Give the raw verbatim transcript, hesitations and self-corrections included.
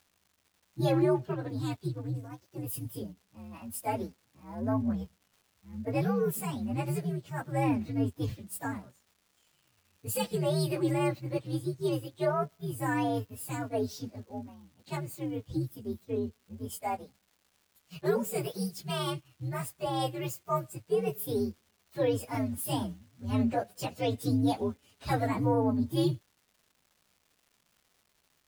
Yeah, we all probably have people we like to listen to uh, and study uh, along with. Um, but they're all the same, and that doesn't mean we can't learn from those different styles. The second A that we learn from the book of Ezekiel is that God desires the salvation of all men. It comes through repeatedly through this study. But also that each man must bear the responsibility for his own sin. We haven't got to chapter eighteen yet. We'll cover that more when we do.